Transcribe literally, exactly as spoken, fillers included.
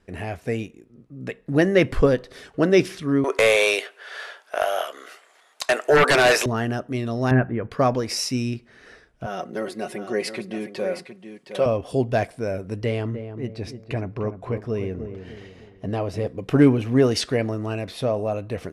and half. They, they when they put when they threw a um, an organized lineup, meaning a lineup you'll probably see. Um, there was nothing uh, Grace, could, nothing do to, Grace could do to to hold back the the dam. dam it just kind of broke quickly, and and that was it. But Purdue was really scrambling lineups. Saw a lot of different